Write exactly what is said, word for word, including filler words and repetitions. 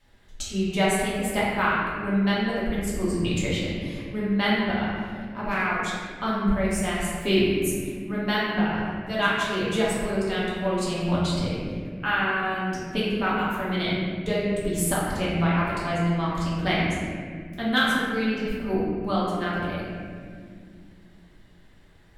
to just take a step back, remember the principles of nutrition, remember about unprocessed foods, remember that actually it just boils down to quality and quantity, and think about that for a minute. Don't be sucked in by advertising and marketing claims. And that's a really difficult world to navigate.